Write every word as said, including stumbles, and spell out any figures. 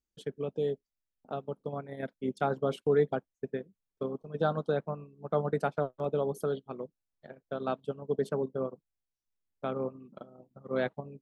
সেগুলোতে আহ, বর্তমানে আর কি চাষবাস করে কাটতেছে। তো তুমি জানো তো এখন মোটামুটি চাষাবাদের অবস্থা বেশ ভালো, একটা লাভজনক পেশা বলতে পারো। কারণ আহ, ধরো এখন